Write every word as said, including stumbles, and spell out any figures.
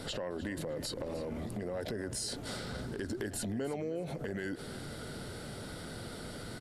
stronger defense. Um, you know, I think it's it, it's minimal and it.